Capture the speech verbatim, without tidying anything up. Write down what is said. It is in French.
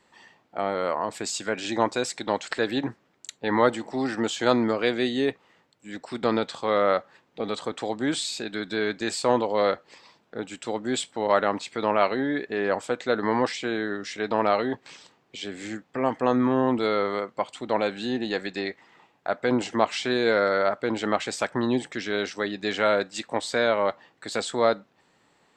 euh, un festival gigantesque dans toute la ville. Et moi, du coup, je me souviens de me réveiller du coup dans notre euh, dans notre tourbus et de, de descendre euh, euh, du tourbus pour aller un petit peu dans la rue. Et en fait, là, le moment où je suis, je suis allé dans la rue, j'ai vu plein plein de monde euh, partout dans la ville. Il y avait des à peine je marchais, euh, à peine j'ai marché cinq minutes que je, je voyais déjà dix concerts, euh, que ça soit